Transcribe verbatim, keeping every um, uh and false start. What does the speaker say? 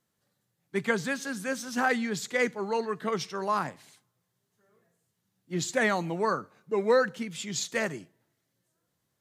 Because this is, this is how you escape a roller coaster life. You stay on the Word. The Word keeps you steady.